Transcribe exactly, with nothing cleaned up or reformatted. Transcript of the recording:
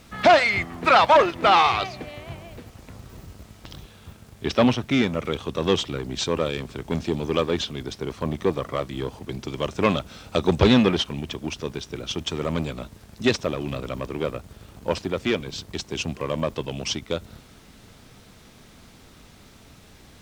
¡Hey, Travoltas! Estamos aquí en R J dos, la emisora en frecuencia modulada y sonido estereofónico de Radio Juventud de Barcelona, acompañándoles con mucho gusto desde las ocho de la mañana y hasta la una de la madrugada. Oscilaciones, este es un programa todo música